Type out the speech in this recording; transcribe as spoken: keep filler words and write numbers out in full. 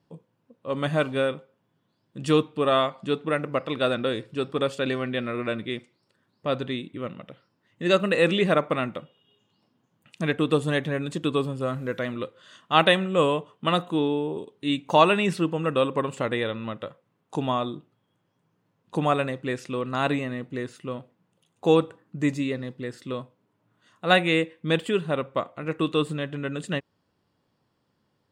మెహర్గర్, జోధ్పురా, జోధ్పురా అంటే బట్టలు కాదండి, జోధ్పురా స్టైల్ ఇవ్వండి అని అడగడానికి పదరి ఇవన్నమాట. ఇది కాకుండా ఎర్లీ హరప్పన్ అంటాం, అంటే టూ థౌజండ్ ఎయిట్ హండ్రెడ్ నుంచి టూ థౌజండ్ సెవెన్ హండ్రెడ్ టైంలో. ఆ టైంలో మనకు ఈ కాలనీస్ రూపంలో డెవలప్ అవ్వడం స్టార్ట్ అయ్యారనమాట. కుమాల్ కుమాల్ అనే ప్లేస్లో, నారి అనే ప్లేస్లో, కోత్ దిజి అనే ప్లేస్లో. అలాగే మెర్చూర్ హరప్ప అంటే టూ థౌజండ్ ఎయిట్ హండ్రెడ్ నుంచి నైన్